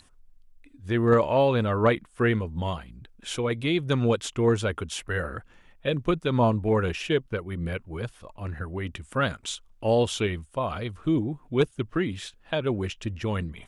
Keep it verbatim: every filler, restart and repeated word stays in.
They were all in a right frame of mind, so I gave them what stores I could spare and put them on board a ship that we met with on her way to France, all save five who, with the priest, had a wish to join me.